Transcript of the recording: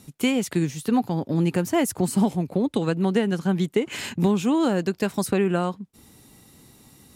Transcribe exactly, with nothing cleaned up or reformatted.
Est-ce que justement, quand on est comme ça, est-ce qu'on s'en rend compte? On va demander à notre invité. Bonjour, docteur François Lelore.